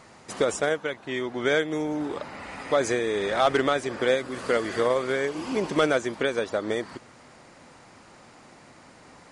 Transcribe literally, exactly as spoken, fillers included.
A situação é para que o governo quase abre mais empregos para os jovens, muito mais nas empresas também.